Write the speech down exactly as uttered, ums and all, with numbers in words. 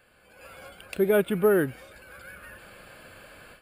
Pick out your birds.